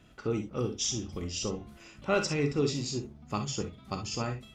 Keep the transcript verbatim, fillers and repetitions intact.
可以二次回收。它的材质特性是防水、防摔、